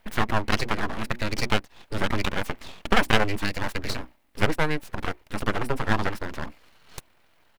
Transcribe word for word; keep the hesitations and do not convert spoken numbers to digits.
celkom prečítaná, respektíve vyčítať zo zákonníka práce. Prvá strana, kde sa vlastne píše zamestnanec, to sa povie zamestnanca, právo zamestnanca.